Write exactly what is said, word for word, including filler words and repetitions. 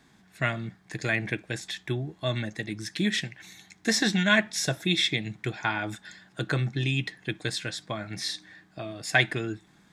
from the client request to a method execution. This is not sufficient to have a complete request response uh, cycle